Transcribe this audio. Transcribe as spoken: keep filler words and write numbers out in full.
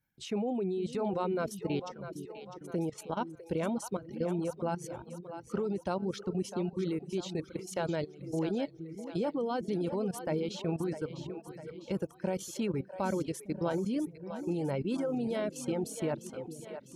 Почему мы не идем вам навстречу? Станислав прямо смотрел мне в глаза. Кроме того, что мы с ним были в вечной профессиональной бойне, я была для него настоящим вызовом. Этот красивый, породистый блондин ненавидел меня всем сердцем.